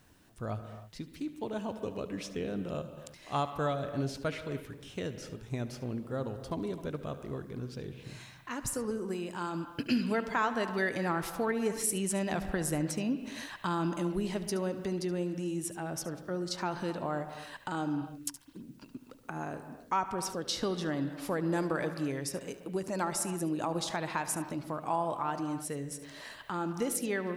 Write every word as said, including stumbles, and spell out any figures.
opera to people to help them understand uh, opera, and especially for kids with Hansel and Gretel. Tell me a bit about the organization. Absolutely. Um, we're proud that we're in our fortieth season of presenting, um, and we have do- been doing these uh, sort of early childhood or um, uh, operas for children for a number of years. So it, within our season, we always try to have something for all audiences. Um, this year, we're